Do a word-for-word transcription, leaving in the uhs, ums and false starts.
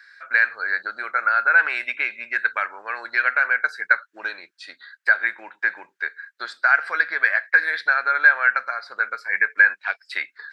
Plan হয়ে যায়। যদি ওটা না দাঁড়ায় আমি এইদিকে এগিয়ে যেতে পারবো, কারণ ওই জায়গাটা আমি একটা সেট আপ করে নিচ্ছি চাকরি করতে করতে। তো তার ফলে কি হবে, একটা জিনিস না দাঁড়ালে আমার একটা তার সাথে একটা সাইডে প্ল্যান থাকছেই।